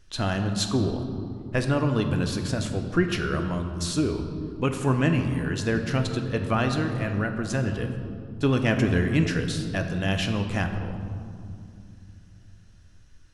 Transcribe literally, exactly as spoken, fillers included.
time at school, has not only been a successful preacher among the Sioux, but for many years their trusted advisor and representative to look after their interests at the national capital.